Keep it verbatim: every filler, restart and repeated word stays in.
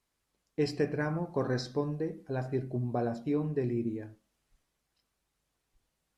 Este tramo corresponde a la Circunvalación de Liria.